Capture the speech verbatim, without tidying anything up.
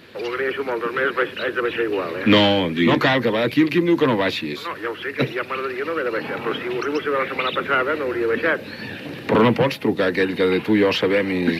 Ho agraeixo molt, dos mesos haig de baixar igual, eh? No, digui... no cal, que va aquí el Quim diu que no baixis. No, ja ho sé, que ja m'agradaria no haver de baixar, però si ho arribo a saber la setmana passada no hauria baixat. Però no pots trucar aquell que de tu i jo sabem i